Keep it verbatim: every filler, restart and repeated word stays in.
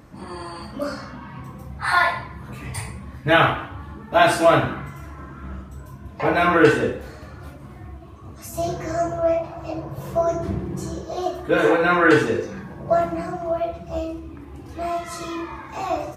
Hi. Okay. Now, last one. What number is it? six hundred forty-eight. Good. What number is it? one hundred ninety-eight.